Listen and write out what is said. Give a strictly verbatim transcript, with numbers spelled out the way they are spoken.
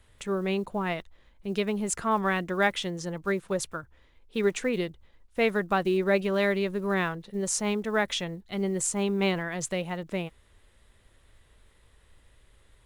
to remain quiet, and giving his comrade directions in a brief whisper, he retreated, favored by the irregularity of the ground, in the same direction and in the same manner as they had advanced.